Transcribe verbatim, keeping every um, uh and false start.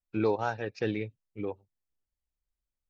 लोहा है, चलिए। लोहा।